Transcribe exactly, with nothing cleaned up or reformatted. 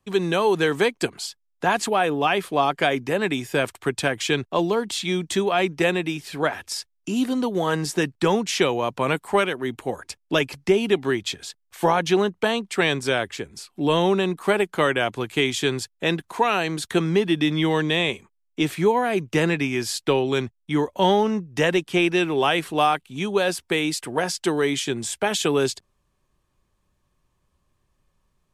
even know they're victims. That's why LifeLock Identity Theft Protection alerts you to identity threats, even the ones that don't show up on a credit report, like data breaches, fraudulent bank transactions, loan and credit card applications, and crimes committed in your name. If your identity is stolen, your own dedicated LifeLock U S-based restoration specialist